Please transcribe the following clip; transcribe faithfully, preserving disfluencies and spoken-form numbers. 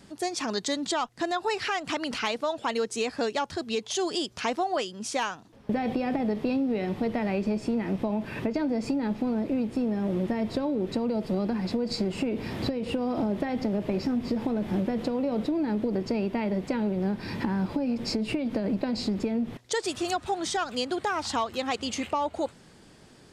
增强的征兆，可能会和凯米台风环流结合，要特别注意台风尾影响。 在低压带的边缘会带来一些西南风，而这样子的西南风呢，预计呢我们在周五、周六左右都还是会持续。所以说，呃，在整个北上之后呢，可能在周六中南部的这一带的降雨呢，呃，会持续的一段时间。这几天又碰上年度大潮，沿海地区包括